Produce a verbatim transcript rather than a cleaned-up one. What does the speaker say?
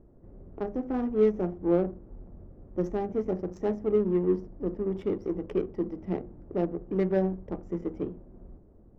After five years of work, the scientists have successfully used the two chips in the kit to detect liver toxicity.